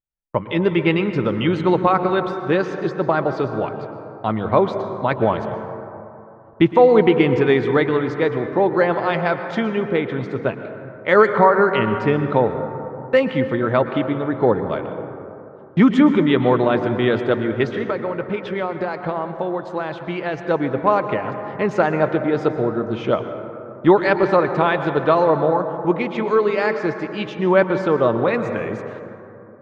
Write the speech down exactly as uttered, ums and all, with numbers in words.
From In the Beginning to the Musical Apocalypse, this is The Bible Says What. I'm your host, Mike Wiseman. Before we begin today's regularly scheduled program, I have two new patrons to thank, Eric Carter and Tim Cover. Thank you for your help keeping the recording light on. You too can be immortalized in B S W history by going to patreon.com forward slash BSW the podcast and signing up to be a supporter of the show. Your episodic tithes of a dollar or more will get you early access to each new episode on Wednesdays,